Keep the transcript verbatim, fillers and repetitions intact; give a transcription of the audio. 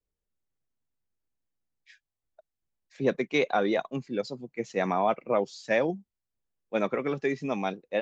Fíjate que había un filósofo que se llamaba Rousseau. Bueno, creo que lo estoy diciendo mal.